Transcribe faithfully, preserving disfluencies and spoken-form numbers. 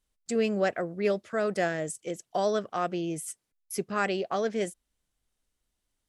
doing what a real pro does is all of Abhi's Supati, all of his